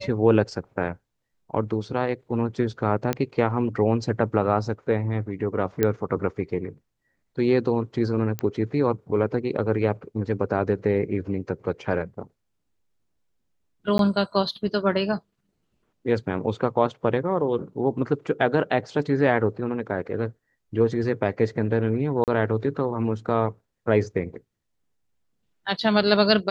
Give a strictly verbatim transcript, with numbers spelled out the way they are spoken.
पीछे वो लग सकता है। और दूसरा एक उन्होंने चीज़ कहा था कि क्या हम ड्रोन सेटअप लगा सकते हैं वीडियोग्राफी और फोटोग्राफी के लिए। तो ये दो चीज़ उन्होंने पूछी थी और बोला था कि अगर ये आप मुझे बता देते इवनिंग तक तो अच्छा रहता। ड्रोन का कॉस्ट भी तो बढ़ेगा। यस मैम, उसका कॉस्ट पड़ेगा। और वो, वो मतलब जो अगर एक्स्ट्रा चीज़ें ऐड होती हैं, उन्होंने कहा है कि अगर जो चीज़ें पैकेज के अंदर नहीं है वो अगर ऐड होती है तो हम उसका प्राइस देंगे। अच्छा, मतलब अगर